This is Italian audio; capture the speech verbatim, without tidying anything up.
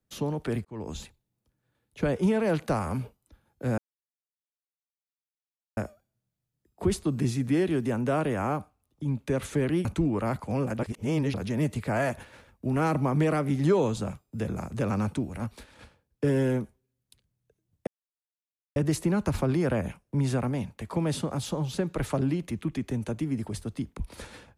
sono pericolosi. Cioè, in realtà, eh, questo desiderio di andare a interferire con la, la genetica è un'arma meravigliosa della, della natura, eh, è destinata a fallire miseramente, come so, sono sempre falliti tutti i tentativi di questo tipo.